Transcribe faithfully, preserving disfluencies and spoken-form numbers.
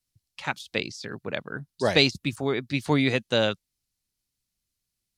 cap space or whatever right. space before before you hit the